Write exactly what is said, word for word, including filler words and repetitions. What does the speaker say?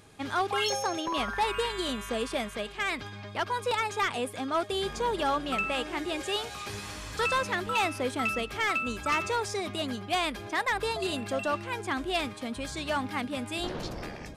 M O D 送你免费电影随选随看，遥控器按下 S M O D 就有免费看片金。周周强片随选随看，你家就是电影院。强档电影，周周看强片，全区适用看片金。